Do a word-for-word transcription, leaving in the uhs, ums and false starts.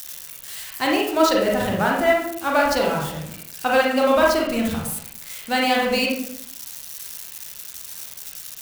אני, כמו שבטח הבנתם, הבת של רחל, אבל אני גם הבת של פנחס, ואני הרביעית